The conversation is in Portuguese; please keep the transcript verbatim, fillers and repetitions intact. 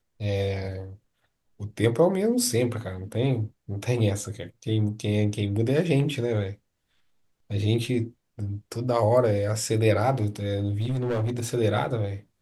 O tempo é o mesmo sempre, cara. Não tem, não tem essa, cara. Quem, quem, quem muda é a gente, né, velho? A gente toda hora é acelerado, é, vive numa vida acelerada, velho.